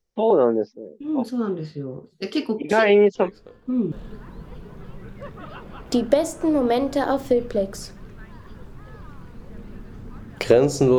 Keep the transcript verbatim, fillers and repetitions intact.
そうなんですね。うん、あ、そうなんですよ。で、結構意外にそ、うん。Die besten Momente auf Filmplex. Grenzenlos